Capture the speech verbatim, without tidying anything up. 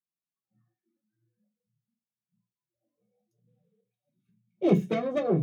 Estamos ao